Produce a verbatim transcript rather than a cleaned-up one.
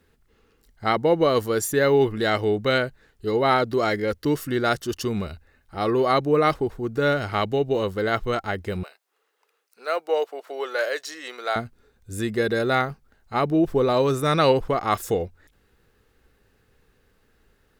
Habɔbɔ eve siawo ʋlia ho be yewoado agetofli la tsotso me alo abo la ƒoƒo de habɔbɔ evelia ƒe age me. Ne bɔlƒoƒo le edzi yim la, zi geɖe la, aboƒolawo zãna woƒe afɔ